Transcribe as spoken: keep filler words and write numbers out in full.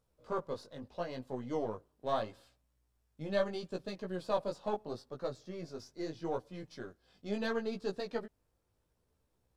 purpose and plan for your life. You never need to think of yourself as hopeless because Jesus is your future. You never need to think of